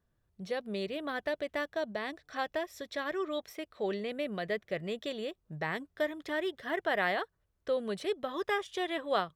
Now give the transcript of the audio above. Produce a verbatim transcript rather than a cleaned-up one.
जब मेरे माता पिता का बैंक खाता सुचारू रूप से खोलने में मदद करने के लिए बैंक कर्मचारी घर पर आया तो मुझे बहुत आश्चर्य हुआ।